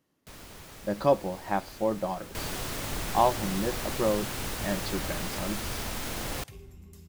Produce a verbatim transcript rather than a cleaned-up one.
The couple have four daughters, all whom live abroad, and two grandsons.